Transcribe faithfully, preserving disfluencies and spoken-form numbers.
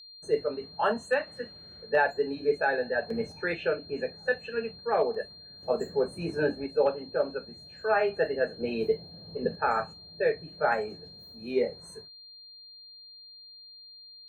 Say from the onset that the Nevis Island administration is exceptionally proud of the Four Seasons Resort in terms of the strides that it has made in the past thirty-five years.